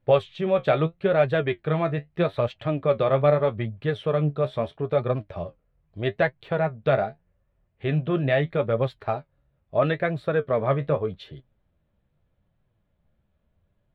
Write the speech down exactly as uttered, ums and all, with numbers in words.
ପଶ୍ଚିମ ଚାଲୁକ୍ୟ ରାଜା ବିକ୍ରମାଦିତ୍ୟ ଷଷ୍ଠଙ୍କ ଦରବାରର ବିଜ୍ଞେଶ୍ୱରଙ୍କ ସଂସ୍କୃତ ଗ୍ରନ୍ଥ ମିତାକ୍ଷରା ଦ୍ୱାରା ହିନ୍ଦୁ ନ୍ୟାୟିକ ବ୍ୟବସ୍ଥା ଅନେକାଂଶରେ ପ୍ରଭାବିତ ହୋଇଛି।